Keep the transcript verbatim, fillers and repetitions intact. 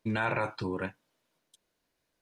narratore